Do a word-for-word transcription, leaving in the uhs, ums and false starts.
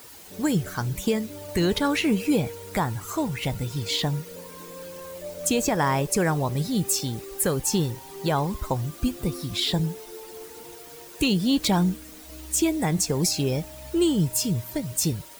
魏航天得朝日月，感后人的一生。接下来就让我们一起走进姚童斌的一生。第一章：艰难求学，逆境奋进，